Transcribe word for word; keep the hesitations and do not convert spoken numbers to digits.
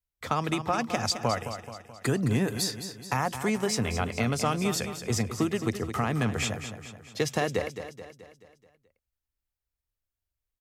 Comedy Podcast Party. Good news. Ad-free listening on Amazon Music is included with your Prime membership. Just head to